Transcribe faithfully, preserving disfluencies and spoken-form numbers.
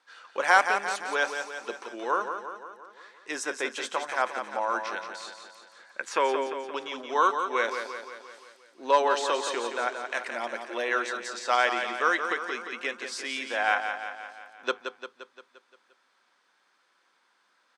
What happens with the poor is that they just don't have the margins. And so when you work with lower socioeconomic layers in society, you very quickly begin to see that the, the, the, the